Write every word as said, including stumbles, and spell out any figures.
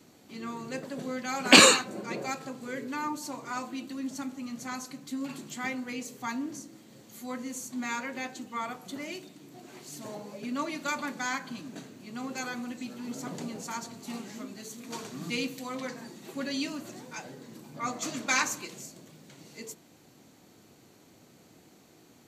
you know, let the word out. I got, I got the word now, so I'll be doing something in Saskatoon to try and raise funds for this matter that you brought up today. So, you know you got my backing. You know that I'm going to be doing something in Saskatoon from this day forward for the youth. I'll choose baskets. It's